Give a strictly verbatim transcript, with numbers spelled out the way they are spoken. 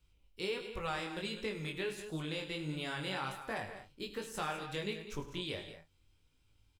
एह् प्राइमरी ते मिडल स्कूलें दे ञ्याणें आस्तै इक सार्वजनक छुट्टी ऐ।